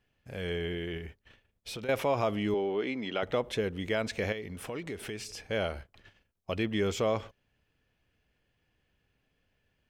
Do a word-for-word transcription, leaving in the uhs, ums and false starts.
Øh, så derfor har vi jo egentlig lagt op til, at vi gerne skal have en folkefest her. Og det bliver så